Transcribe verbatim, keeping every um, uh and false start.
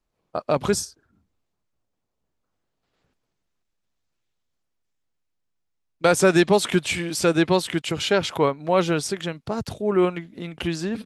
A- Après, c- bah, ça dépend ce que tu, ça dépend ce que tu recherches, quoi. Moi, je sais que j'aime pas trop le all inclusive.